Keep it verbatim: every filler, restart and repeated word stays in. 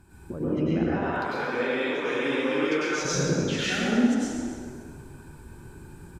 What do you think about that?